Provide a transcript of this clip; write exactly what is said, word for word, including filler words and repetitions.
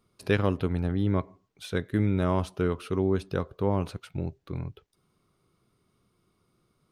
eraldumine viimase kümne aasta jooksul uuesti aktuaalseks muutunud.